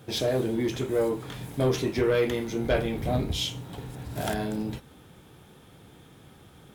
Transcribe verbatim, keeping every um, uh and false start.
Sales, and we used to grow mostly geraniums and bedding plants, and